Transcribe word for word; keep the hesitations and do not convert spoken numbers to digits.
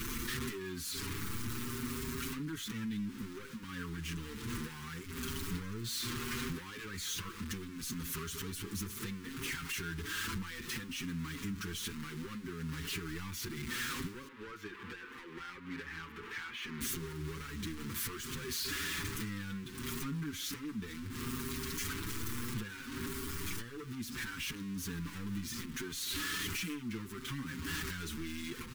is understanding what my original why was. Why did I start doing this in the first place? What was the thing that captured my attention and my interest and my wonder and my curiosity? What was it that allowed me to have the passion for what I do in the first place? And understanding that all of these passions and all of these interests change over time as we